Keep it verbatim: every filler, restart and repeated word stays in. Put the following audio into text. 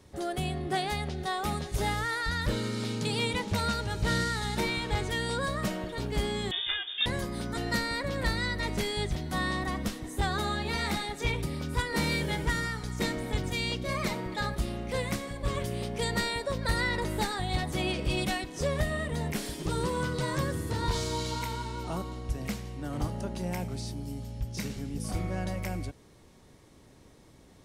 뿐인데 나 혼자 이럴 거면 바래다 주었던 그 나를 안아주지 말았어야지. 설레면 밤잠 스치게 했던 그 말 그 말도 말았어야지. 이럴 줄은 몰랐어. 어때 넌 어떻게 하고 싶니 지금 이 순간의 감정